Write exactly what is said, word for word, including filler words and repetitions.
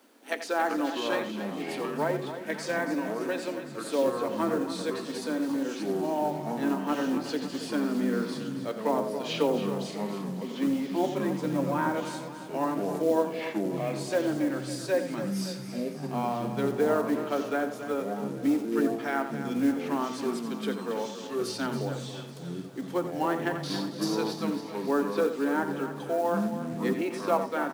hexagonal shape. It's a right hexagonal prism, so it's one hundred sixty centimeters tall and one hundred sixty centimeters across the shoulders. The openings in the lattice are in four uh, centimeter segments. Uh, they're there because that's the mean-free path of the neutrons in this particular assembly. We put my hex system where it says reactor core. It heats up that